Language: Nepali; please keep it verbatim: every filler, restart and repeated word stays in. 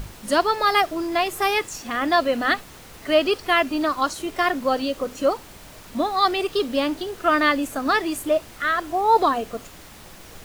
जब मलाई उन्नाइस सय छ्यानब्बे मा क्रेडिट कार्ड दिन अस्वीकार गरिएको थियो, म अमेरिकी ब्याङ्किङ प्रणालीसँग रिसले आगो भएको थियो।